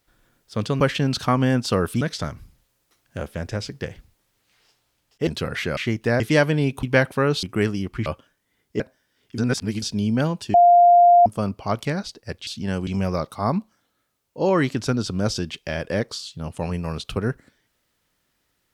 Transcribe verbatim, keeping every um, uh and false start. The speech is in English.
So until questions, comments, or next time, have a fantastic day. Into our show. Appreciate that. If you have any feedback for us, we greatly appreciate it. If you send us an email to funpodcast at you know email dot com, or you can send us a message at X, you know, formerly known as Twitter.